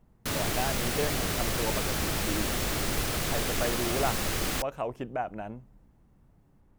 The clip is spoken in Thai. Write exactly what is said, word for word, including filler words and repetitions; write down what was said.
ก่อนหน้านี้เต้นทำตัวปกติดีใครจะไปรู้ล่ะว่าเขาคิดแบบนั้น